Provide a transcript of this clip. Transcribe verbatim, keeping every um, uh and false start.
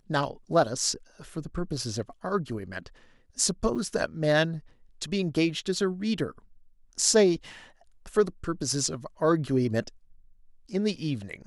Now, let us, for the purposes of argument, suppose that man to be engaged as a reader, say, for the purposes of argument, in the evening.